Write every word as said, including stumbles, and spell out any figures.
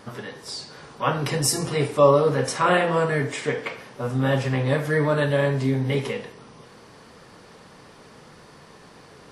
confidence. One can simply follow the time-honored trick of imagining everyone around you naked.